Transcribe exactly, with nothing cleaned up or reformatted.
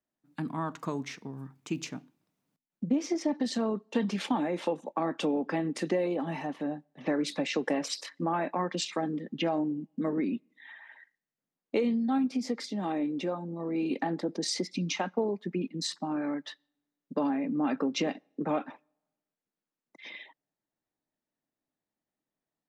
an art coach or teacher. This is episode twenty-five of Art Talk, and today I have a very special guest, my artist friend Joan Marie. In nineteen sixty-nine, Joan Marie entered the Sistine Chapel to be inspired by Michael Jackson. By...